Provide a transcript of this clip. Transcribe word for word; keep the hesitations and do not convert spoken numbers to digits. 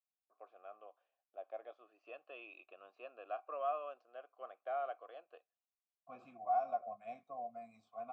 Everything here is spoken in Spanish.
proporcionando la carga suficiente y, y que no enciende. ¿La has probado encender conectada a la corriente? Pues igual la conecto, men, y suena